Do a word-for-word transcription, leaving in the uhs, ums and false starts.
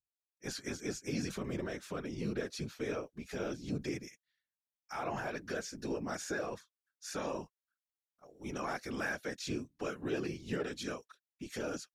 It's, it's it's easy for me to make fun of you that you failed because you did it. I don't have the guts to do it myself. So, you know, I can laugh at you, but really you're the joke because